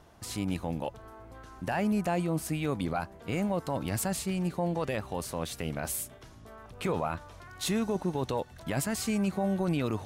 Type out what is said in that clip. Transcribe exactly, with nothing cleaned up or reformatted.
しい日本語。だいにだいよん水曜日は英語と優しい日本語で放送しています。今日は中国語と優しい日本語による